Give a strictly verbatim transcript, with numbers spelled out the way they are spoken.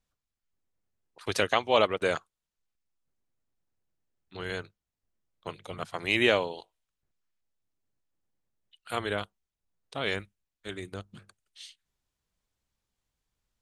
¿Fuiste al campo o a la platea? Muy bien. ¿Con, con la familia o...? Ah, mira, está bien, qué lindo.